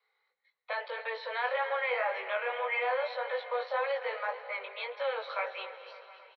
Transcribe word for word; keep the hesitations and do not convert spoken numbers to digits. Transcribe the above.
Tanto el personal remunerado y no remunerado son responsables del mantenimiento de los jardines.